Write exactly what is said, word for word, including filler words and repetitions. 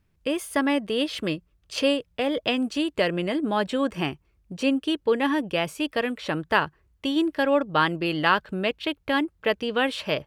इस समय देश में छह एल एन जी टर्मिनल मौजूद हैं, जिनकी पुनः गैसीकरण क्षमता तीन करोड़ बानबे लाख मीट्रिक टन प्रतिवर्ष है।